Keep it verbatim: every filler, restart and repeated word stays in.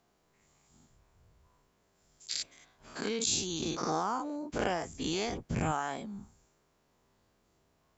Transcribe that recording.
включи рекламу про сберпрайм